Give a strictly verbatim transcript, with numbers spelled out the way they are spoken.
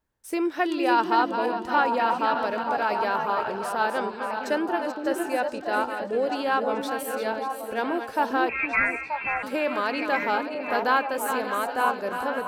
सिंहल्याः बौद्धायाः परम्परायाः अनुसारं चन्द्रगुप्तस्य पिता मौर्या वंशस्य प्रमुखः युद्धे मारितः, तदा तस्य माता गर्भवती